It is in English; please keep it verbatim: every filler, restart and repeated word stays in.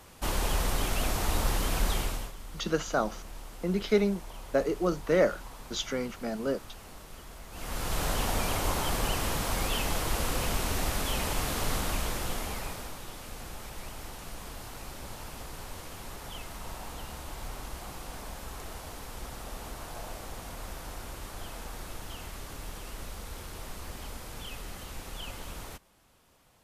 to the south, indicating that it was there the strange man lived.